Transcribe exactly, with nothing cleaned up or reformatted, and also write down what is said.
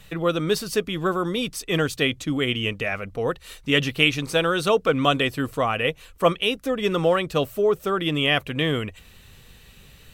where the Mississippi River meets Interstate two eighty in Davenport. The Education Center is open Monday through Friday from eight thirty in the morning till four thirty in the afternoon.